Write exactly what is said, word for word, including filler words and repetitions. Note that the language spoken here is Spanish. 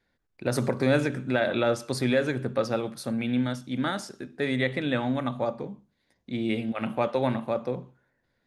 Las oportunidades de que- la- las posibilidades de que te pase algo pues, son mínimas y más, eh, te diría que en León, Guanajuato y en Guanajuato, Guanajuato.